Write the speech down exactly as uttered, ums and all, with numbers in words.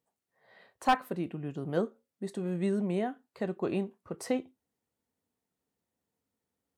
Tak fordi du lyttede med. Hvis du vil vide mere, kan du gå ind på t